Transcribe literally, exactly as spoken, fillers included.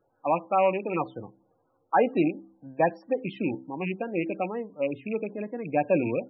අවස්ථාවලට වෙනස් වෙනවා. I think that's the issue. මම හිතන්නේ ඒක තමයි issue එක කියලා කියන්නේ ගැටලුව.